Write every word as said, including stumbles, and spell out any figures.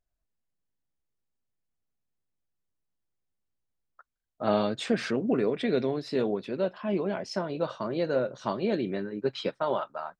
呃，确实物流这个东西，我觉得它有点儿像一个行业的行业里面的一个铁饭碗吧。